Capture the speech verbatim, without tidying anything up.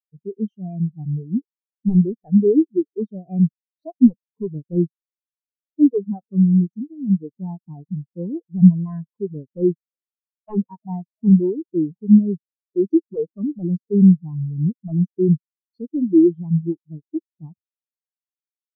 giữa Israel và Mỹ nhằm để phản đối việc Israel sát nhập khu bờ Tây. Trong cuộc họp vào ngày mười chín tháng năm vừa qua tại thành phố Ramallah, khu bờ Tây, ông Abbas tuyên bố từ hôm nay, tổ chức giải phóng Palestine và nhà nước Palestine sẽ không bị ràng buộc vào tất cả